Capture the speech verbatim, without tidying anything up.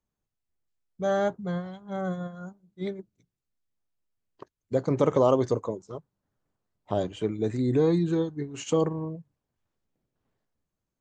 باتمان. ده كان ترك العربي تركان صح؟ حارس الذي لا يجابه الشر.